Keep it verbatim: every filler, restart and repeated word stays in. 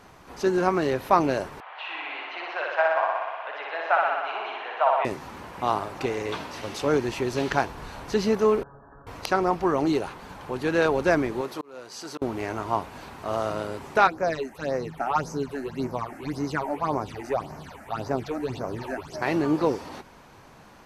甚至他们也放了去金色参访，而且跟上人顶礼的照片啊，给所有的学生看，这些都相当不容易了。我觉得我在美国住了四十五年了哈，呃，大概在达拉斯这个地方，尤其像奥巴马学校啊，像中等小学这样，才能够